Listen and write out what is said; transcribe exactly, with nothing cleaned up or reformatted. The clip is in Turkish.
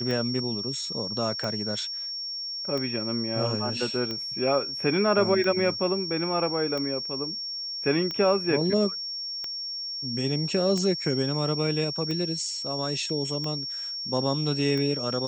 Airbnb buluruz. Orada akar gider. Tabii canım ya, onu Ay, hallederiz. Ya senin arabayla mı aynen. yapalım, benim arabayla mı yapalım? Seninki az yakıyor. Vallahi benimki az yakıyor. Benim arabayla yapabiliriz. Ama işte o zaman babam da diyebilir araba